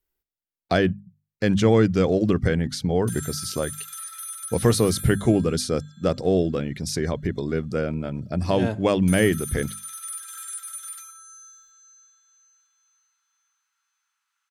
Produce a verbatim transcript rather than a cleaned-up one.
I enjoyed the older paintings more because it's like, well, first of all, it's pretty cool that it's that, that old and you can see how people lived then and, and how yeah. well made the paint.